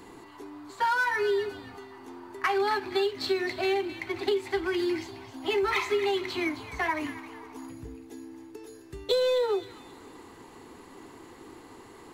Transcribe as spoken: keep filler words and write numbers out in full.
Sorry. I love nature and the taste of leaves, and mostly nature. Sorry. Ew.